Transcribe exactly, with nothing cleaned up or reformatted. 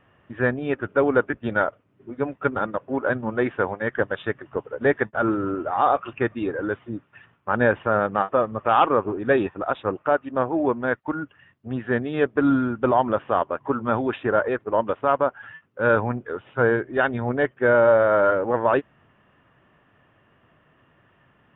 ميزانية الدولة بالدينار، ويمكن أن نقول أنه ليس هناك مشاكل كبرى. لكن العائق الكبير الذي معناها سنتعرض إليه في الأشهر القادمة هو ما كل ميزانية بالعملة الصعبة، كل ما هو شراءات بالعملة الصعبة. يعني هناك وضعية